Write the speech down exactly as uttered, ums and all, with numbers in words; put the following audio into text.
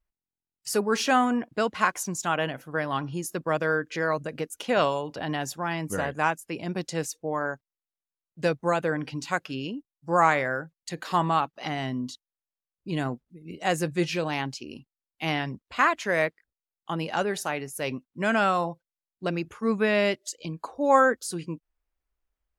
So we're shown Bill Paxton's not in it for very long. He's the brother, Gerald, that gets killed. And as Ryan said, right. that's the impetus for the brother in Kentucky, Briar, to come up and, you know, as a vigilante. And Patrick on the other side is saying, no, no, let me prove it in court so we can